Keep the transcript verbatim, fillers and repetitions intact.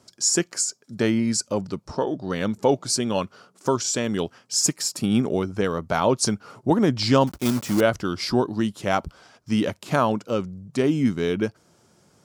six days of the program, focusing on First Samuel sixteen or thereabouts. And we're going to jump into, after a short recap, the account of David